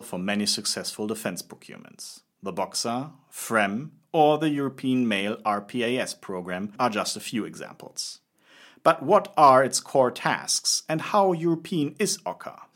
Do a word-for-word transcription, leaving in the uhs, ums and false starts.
for many successful defense procurements. The Boxer, F R E M, or the European Mail R P A S program are just a few examples. But what are its core tasks and how European is O C C A?